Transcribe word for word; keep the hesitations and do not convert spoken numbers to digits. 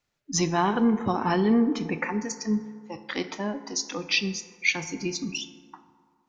Sie waren vor allem die bekanntesten Vertreter des deutschen Chassidismus.